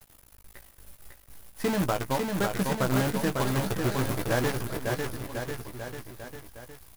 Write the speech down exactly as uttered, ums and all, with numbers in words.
Sin embargo, sin embargo, principalmente por los efectos militares, militares, militares, militares, militares,